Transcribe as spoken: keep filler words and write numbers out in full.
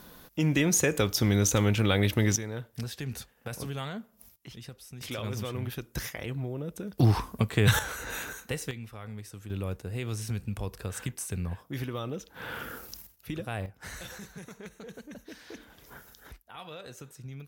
In dem Setup zumindest haben wir ihn schon lange nicht mehr gesehen, ja. Das stimmt. Weißt du, wie lange? Ich, ich, hab's nicht ich glaube, es waren ungefähr drei Monate. Uh, okay. Deswegen fragen mich so viele Leute, hey, was ist mit dem Podcast? Gibt's den noch? Wie viele waren das? Viele? Drei. Aber es hat sich niemand